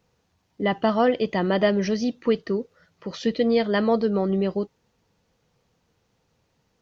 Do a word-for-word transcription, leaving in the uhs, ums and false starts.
La parole est à Madame Josy Poueyto, pour soutenir l'amendement numéro